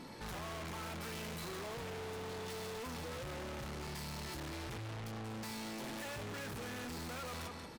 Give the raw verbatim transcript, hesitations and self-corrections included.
All my dreams were over when everything fell apart.